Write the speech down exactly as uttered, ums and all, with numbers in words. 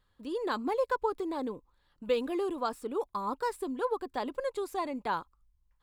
The నమ్మలేకపోతున్నాను! బెంగళూరు వాసులు ఆకాశంలో ఒక తలుపును చూశారంట!